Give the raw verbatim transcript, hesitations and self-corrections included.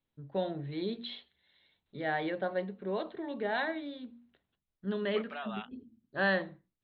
um convite. E aí eu tava indo pro outro lugar e no meio Foi do pra lá. caminho. É.